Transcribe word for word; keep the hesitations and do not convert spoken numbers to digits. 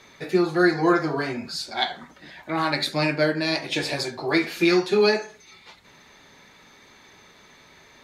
It feels very Lord of the Rings. I, I don't know how to explain it better than that. It just has a great feel to it.